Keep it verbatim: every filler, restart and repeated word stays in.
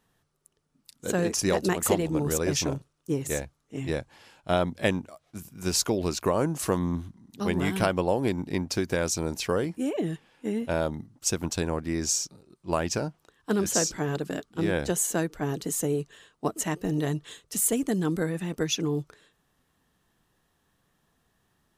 So it's the ultimate compliment, really, special. Isn't it? Yes. Yeah, yeah. yeah. Um, and the school has grown from oh, when wow. you came along in, in two thousand three. Yeah, yeah. Um, seventeen odd years later. And I'm so proud of it. I'm yeah. just so proud to see what's happened and to see the number of Aboriginal